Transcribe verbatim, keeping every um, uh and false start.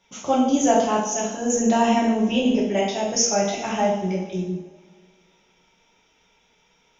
Aufgrund dieser Tatsache sind daher nur wenige Blätter bis heute erhalten geblieben.